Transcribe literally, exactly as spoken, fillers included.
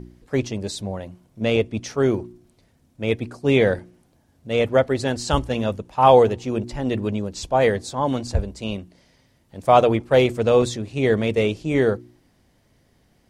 preaching this morning. May it be true. May it be clear. May it represent something of the power that you intended when you inspired Psalm one seventeen. And Father, we pray for those who hear, may they hear